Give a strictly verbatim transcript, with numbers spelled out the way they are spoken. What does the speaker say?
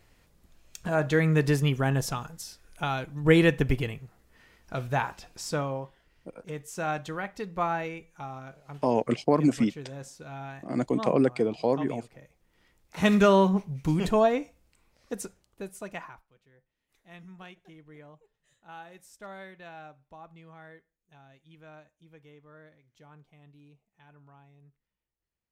uh, during the Disney Renaissance, uh, right at the beginning of that. So it's uh, directed by uh, I'm اه الحوار مفيد. This, uh, انا كنت اقول لك كده الحوار بيقف. Hendel Butoy. It's that's like a half butcher. And Mike Gabriel. Uh, it starred uh, Bob Newhart, uh, Eva Eva Gabor, John Candy, Adam Ryan,